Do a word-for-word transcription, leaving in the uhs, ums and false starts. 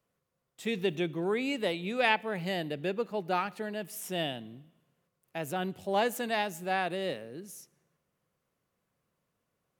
To the degree that you apprehend a biblical doctrine of sin, as unpleasant as that is,